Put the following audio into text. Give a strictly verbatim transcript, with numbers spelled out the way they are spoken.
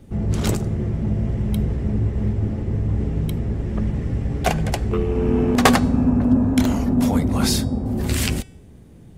Pointless.